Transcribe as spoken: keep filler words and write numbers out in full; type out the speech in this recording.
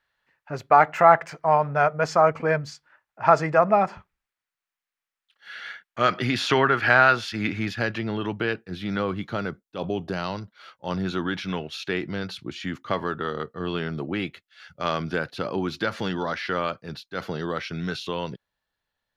has backtracked on uh, missile claims. Has he done that? Um, he sort of has. He, he's hedging a little bit. As you know, he kind of doubled down on his original statements, which you've covered uh, earlier in the week, um, that uh, oh, it was definitely Russia. It's definitely a Russian missile. And